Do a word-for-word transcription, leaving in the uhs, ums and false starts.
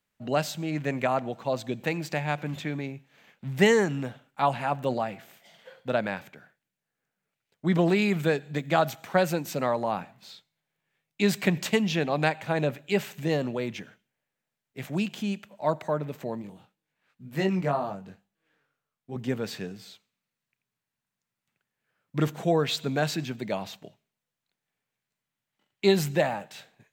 bless me, then God will cause good things to happen to me. Then I'll have the life that I'm after. We believe that, that God's presence in our lives is contingent on that kind of if-then wager. If we keep our part of the formula, then God will give us his. But of course, the message of the gospel is that